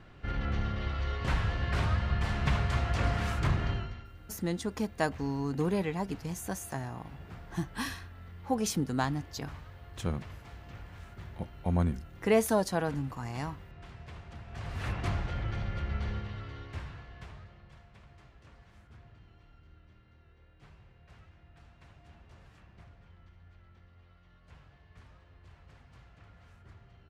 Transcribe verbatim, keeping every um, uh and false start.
했으면 좋겠다고 노래를 하기도 했었어요. 호기심도 많았죠. 저 어, 어머님. 그래서 저러는 거예요.